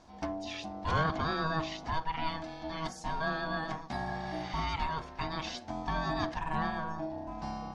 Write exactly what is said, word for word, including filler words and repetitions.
Что было, что бренно слово, веревка ничто не крала.